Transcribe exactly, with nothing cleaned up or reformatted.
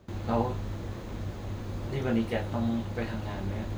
แล้วนี่วันนี้แกต้องไปทำงานไหม